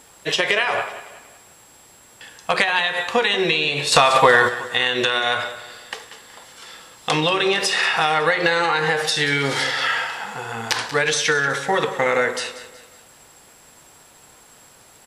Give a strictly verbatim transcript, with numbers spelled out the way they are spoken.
and check it out. Okay, I have put in the software and uh, I'm loading it. Uh, right now I have to uh, register for the product.